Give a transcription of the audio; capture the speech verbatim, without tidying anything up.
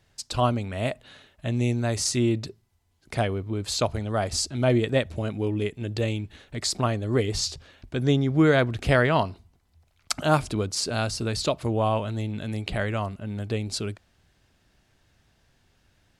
timing, Matt. And then they said, okay, we're, we're stopping the race. And maybe at that point we'll let Nadine explain the rest. But then you were able to carry on afterwards. Uh, so they stopped for a while and then and then carried on. And Nadine sort of